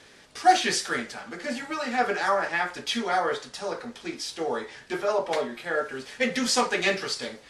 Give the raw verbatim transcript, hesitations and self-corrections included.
Precious screen time, because you really have an hour and a half to two hours to tell a complete story, develop all your characters, and do something interesting.